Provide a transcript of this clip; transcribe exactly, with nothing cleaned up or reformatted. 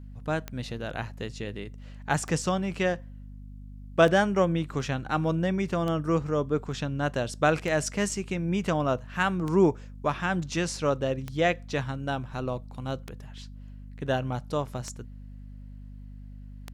صحبت میشه در عهد جدید از کسانی که بدن را میکشند اما نمیتوانند روح را بکشند. نترس، بلکه از کسی که میتواند هم روح و هم جسم را در یک جهنم هلاک کند بترس. که در متی فصل